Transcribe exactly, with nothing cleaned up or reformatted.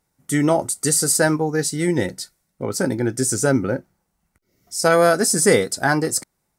Do not disassemble this unit. Well, we're certainly going to disassemble it. So uh, this is it, and it's